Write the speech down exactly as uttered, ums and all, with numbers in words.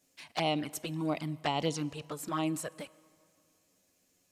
Um, it's been more embedded in people's minds that they